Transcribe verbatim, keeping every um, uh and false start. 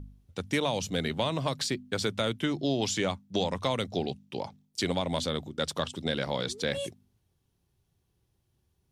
että tilaus meni vanhaksi ja se täytyy uusia vuorokauden kuluttua. Siinä on varmaan se joku kaksikymmentäneljä H ja sitten se ehti.